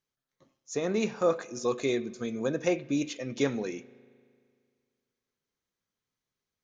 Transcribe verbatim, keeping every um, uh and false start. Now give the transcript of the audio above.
Sandy Hook is located between Winnipeg Beach and Gimli.